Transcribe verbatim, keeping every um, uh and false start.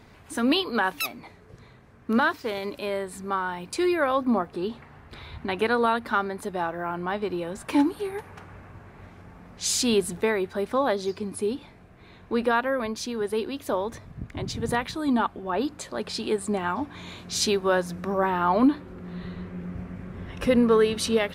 So meet Muffin. Muffin is my two-year-old Morkie, and I get a lot of comments about her on my videos. Come here. She's very playful, as you can see. We got her when she was eight weeks old, and she was actually not white like she is now. She was brown. I couldn't believe she actually